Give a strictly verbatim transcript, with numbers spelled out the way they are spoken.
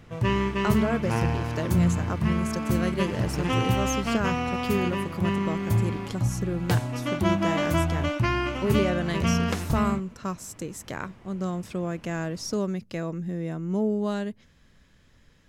andra arbetsuppgifter, mer så här administrativa grejer. Så det var så jäkla kul att få komma tillbaka till klassrummet. För det är där jag älskar. Och eleverna är så fantastiska. Och de frågar så mycket om hur jag mår.